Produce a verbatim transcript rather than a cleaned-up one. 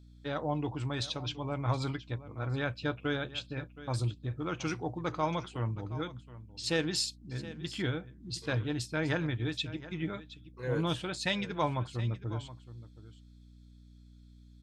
veya on dokuz Mayıs çalışmalarına hazırlık yapıyorlar veya tiyatroya işte hazırlık yapıyorlar. Çocuk okulda kalmak zorunda oluyor. Servis e, bitiyor. İster gel ister gelme diyor. Çekip gidiyor. Evet. Ondan sonra sen gidip almak zorunda kalıyorsun.